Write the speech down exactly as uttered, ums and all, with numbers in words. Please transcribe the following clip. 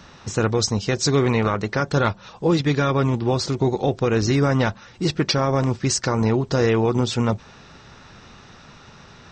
Ministar Bosne i Hercegovine i vlade Katara o izbjegavanju dvostrukog oporezivanja i sprječavanju fiskalne utaje u odnosu na